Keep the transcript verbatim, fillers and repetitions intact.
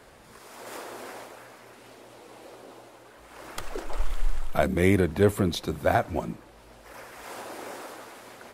I made a difference to that one.